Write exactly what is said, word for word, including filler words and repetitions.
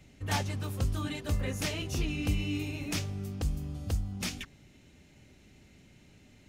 Do futuro e do presente.